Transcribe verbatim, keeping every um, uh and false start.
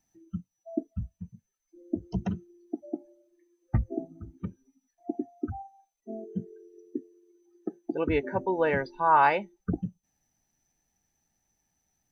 It'll be a couple layers high.